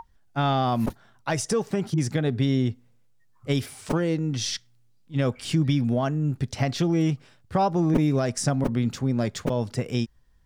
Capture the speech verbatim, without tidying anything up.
Um, I still think he's going to be a fringe, you know, Q B one potentially, probably like somewhere between like twelve to eight